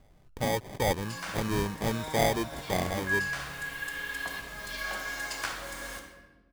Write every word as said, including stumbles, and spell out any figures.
Part seven, Under an Unclouded Sky with